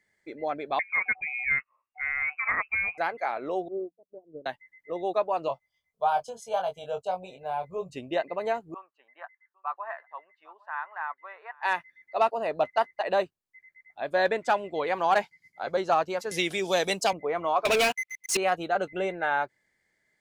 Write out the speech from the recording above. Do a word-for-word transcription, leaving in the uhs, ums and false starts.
bị mòn bị bóng, dán cả logo carbon rồi này, logo carbon rồi. Và chiếc xe này thì được trang bị là gương chỉnh điện các bác nhá, gương chỉnh điện và có hệ thống chiếu sáng là vê ét a. Các bác có thể bật tắt tại đây. Đấy, về bên trong của em nó đây. Đấy, bây giờ thì em sẽ review về bên trong của em nó các bác nhá. Xe thì đã được lên là